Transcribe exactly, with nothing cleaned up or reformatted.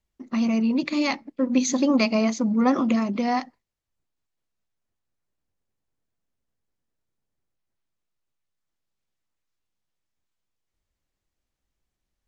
Akhir-akhir ini kayak lebih sering deh, kayak sebulan udah ada.